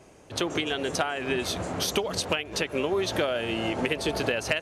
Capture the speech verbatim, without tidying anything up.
To bilerne tager et stort spring teknologisk og med hensyn til deres